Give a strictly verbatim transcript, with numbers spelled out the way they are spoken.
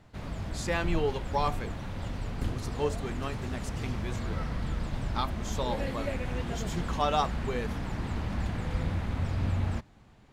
Samuel the prophet was supposed to anoint the next king of Israel after Saul, but was too caught up with